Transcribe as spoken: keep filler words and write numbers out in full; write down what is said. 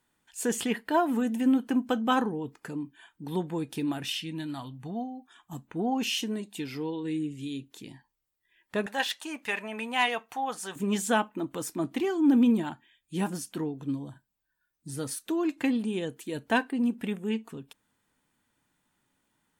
со слегка выдвинутым подбородком, глубокие морщины на лбу, опущены тяжелые веки. Когда шкипер, не меняя позы, внезапно посмотрел на меня, я вздрогнула. За столько лет я так и не привыкла